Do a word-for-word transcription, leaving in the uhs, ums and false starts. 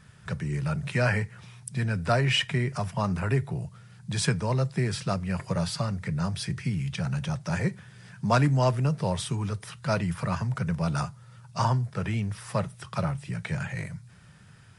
कभी ऐलान किया है जिन्हें दाइश के अफगान धड़े को, जिसे दौलत इस्लामिया खुरासान के नाम से भी जाना जाता है, माली मुआविनत और सहूलतकारी फराहम करने वाला अहम तरीन फर्द करार दिया गया है।